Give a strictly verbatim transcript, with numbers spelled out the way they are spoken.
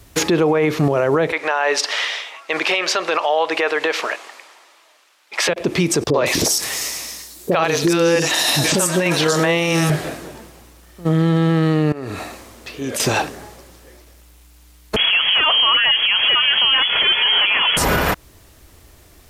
Drifted away from what I recognized and became something altogether different. Except the pizza place. God is good. Some things remain. Mmm, pizza.